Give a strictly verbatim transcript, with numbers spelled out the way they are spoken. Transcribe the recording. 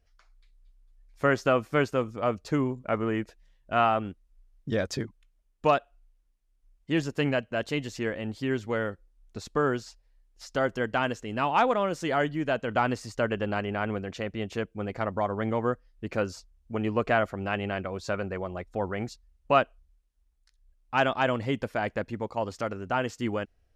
First of first of, of two, I believe. Um, yeah, two. But here's the thing that, that changes here, and here's where the Spurs start their dynasty. Now, I would honestly argue that their dynasty started in ninety-nine when their championship, when they kind of brought a ring over, because when you look at it from ninety-nine to oh seven, they won like four rings. But I don't I don't hate the fact that people call the start of the dynasty when